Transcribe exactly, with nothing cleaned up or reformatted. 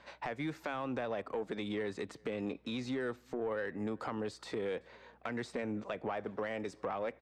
Have you found that like over the years, it's been easier for newcomers to understand like why the brand is Brolic